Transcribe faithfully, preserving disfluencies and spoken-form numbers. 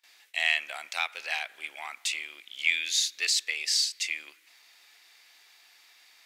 And on top of that, we want to use this space to